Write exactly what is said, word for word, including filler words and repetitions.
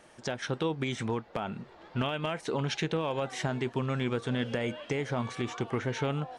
চারশত বিশ ভোট পান। নয় মার্চ অনুষ্ঠিত অবাধ শান্তিপূর্ণ নির্বাচনের দায়িত্বে সংশ্লিষ্ট প্রশাসন